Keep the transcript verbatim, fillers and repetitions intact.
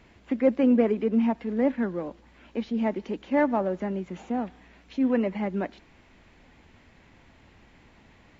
It's a good thing Betty didn't have to live her role. If she had to take care of all those undies herself, she wouldn't have had much